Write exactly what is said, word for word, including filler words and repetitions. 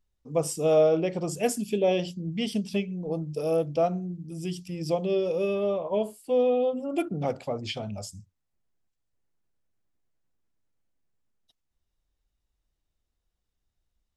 was äh, leckeres essen vielleicht, ein Bierchen trinken und äh, dann sich die Sonne äh, auf äh, den Rücken halt quasi scheinen lassen.